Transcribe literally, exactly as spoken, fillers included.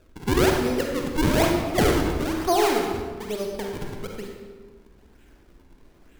Oh, little